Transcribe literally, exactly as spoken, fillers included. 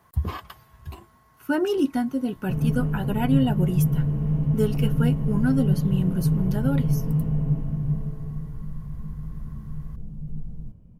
Fue militante del Partido Agrario Laborista, del que fue uno de los miembros fundadores.